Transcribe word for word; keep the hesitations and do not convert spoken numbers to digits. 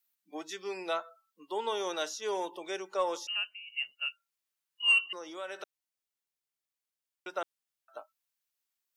ご自分がどのような死を遂げるかを知ら言われた